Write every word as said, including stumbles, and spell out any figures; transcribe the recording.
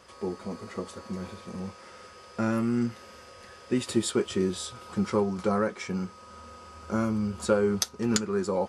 or can't control stepper motors anymore. Um, these two switches control the direction. Um, so in the middle is off,